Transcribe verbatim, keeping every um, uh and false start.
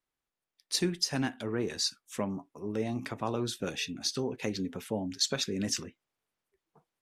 Two tenor arias from Leoncavallo's version are still occasionally performed, especially in Italy.